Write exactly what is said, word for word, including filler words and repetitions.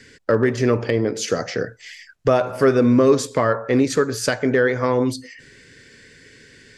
original payment structure. But for the most part, any sort of secondary homes,